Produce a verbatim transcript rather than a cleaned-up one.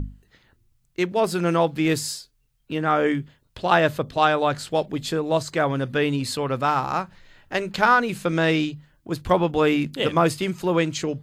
it wasn't an obvious, you know, player for player like swap, which Losco and Abini sort of are. And Carney, for me, was probably yeah. the most influential